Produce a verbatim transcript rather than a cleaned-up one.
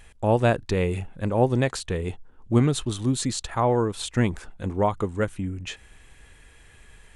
All that day, and all the next day, Wemyss was Lucy's tower of strength and rock of refuge.